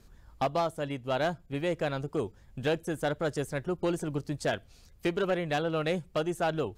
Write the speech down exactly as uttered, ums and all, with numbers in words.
అబ్బాస్ అలీ ద్వారా వివేకానందకు డ్రగ్స్ సరఫరా చేసినట్లు పోలీసులు గుర్తించారు. ఫిబ్రవరి నెలలోనే పది సార్లు